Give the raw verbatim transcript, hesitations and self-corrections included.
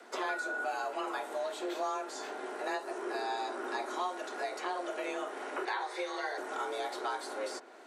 Tags of uh, one of my Fullerton vlogs, and that uh, I called it. I titled the video "Battlefield Earth" on the Xbox three sixty.